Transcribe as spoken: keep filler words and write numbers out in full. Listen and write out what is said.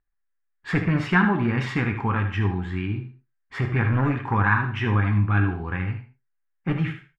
Se pensiamo di essere coraggiosi, se per noi il coraggio è un valore, è difficile